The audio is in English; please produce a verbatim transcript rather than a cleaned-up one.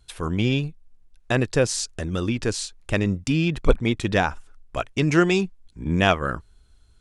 For me, Anytus and Meletus can indeed put me to death, but injure me? Never.